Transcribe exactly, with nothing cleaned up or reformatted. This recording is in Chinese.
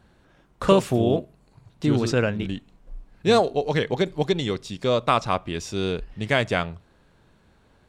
科服第五是人力。因为我 OK， 我跟我跟你有几个大差别是，你刚才讲